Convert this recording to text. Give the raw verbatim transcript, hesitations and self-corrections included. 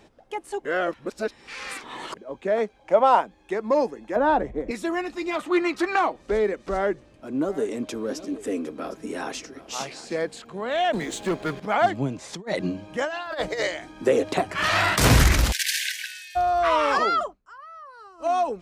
Get so... Yeah, Mister Okay, come on, get moving, get out of here. Is there anything else we need to know? Beat it, bird. Another interesting thing about the ostrich. I said scram, you stupid bird. When threatened... Get out of here! They attack. Oh! Oh! Oh!